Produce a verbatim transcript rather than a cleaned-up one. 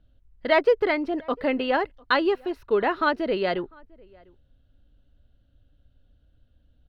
Rajith Ranjan Okhandiar, IFS కూడా హాజరయ్యారు.